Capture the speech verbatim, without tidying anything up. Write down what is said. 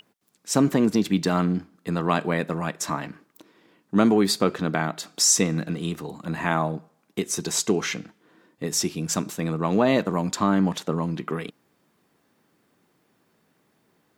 Some things need to be done in the right way at the right time. Remember, we've spoken about sin and evil and how it's a distortion. It's seeking something in the wrong way, at the wrong time, or to the wrong degree.